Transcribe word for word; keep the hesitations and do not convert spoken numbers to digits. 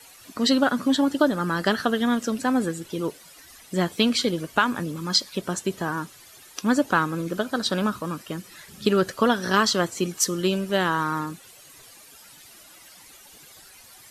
כמו שדיבר, כמו שאמרתי קודם, המעגל חברים המצומצם הזה, זה כאילו, זה ה-thing שלי, ופעם אני ממש חיפשתי את ה... מה זה פעם? אני מדברת על השנים האחרונות, כן? כאילו את כל הרעש והצלצולים וה...